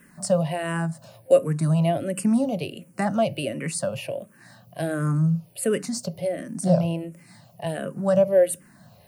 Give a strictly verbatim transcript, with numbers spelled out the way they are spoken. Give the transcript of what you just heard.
also have what we're doing out in the community. That might be under social. Um, so it just depends. Yeah. I mean, uh, whatever's